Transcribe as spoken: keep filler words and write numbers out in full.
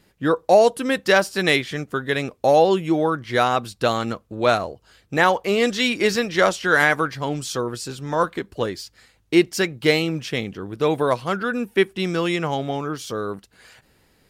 your ultimate destination for getting all your jobs done well. Now, Angie isn't just your average home services marketplace. It's a game changer with over one hundred fifty million homeowners served.